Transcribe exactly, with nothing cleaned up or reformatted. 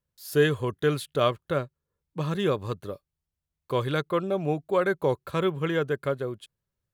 ସେ ହୋଟେଲ ଷ୍ଟାଫ୍‌ଟା ଭାରି ଅଭଦ୍ର । କହିଲା କ'ଣ ନା ମୁଁ କୁଆଡ଼େ କଖାରୁ ଭଳିଆ ଦେଖାଯାଉଚି ।